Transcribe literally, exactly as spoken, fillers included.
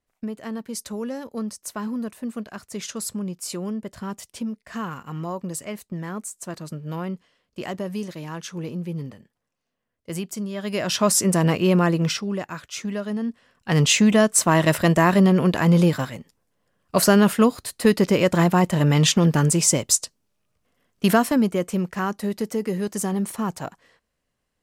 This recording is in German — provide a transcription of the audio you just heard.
Mit einer Pistole und zweihundertfünfundachtzig Schuss Munition betrat Tim K. am Morgen des elften März zweitausendneun die Albertville-Realschule in Winnenden. Der siebzehnjährige erschoss in seiner ehemaligen Schule acht Schülerinnen, einen Schüler, zwei Referendarinnen und eine Lehrerin. Auf seiner Flucht tötete er drei weitere Menschen und dann sich selbst. Die Waffe, mit der Tim K. tötete, gehörte seinem Vater.